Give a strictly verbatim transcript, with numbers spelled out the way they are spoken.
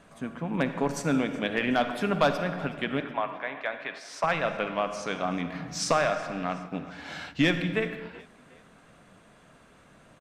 Ձգում մենք կորցնելու ենք մեր հեղինակությունը, բայց մենք փրկելու ենք մարդկային կյանքեր։ Սա է դրված սեղանին, սա է քննարկվում։ Եվ գիտեք,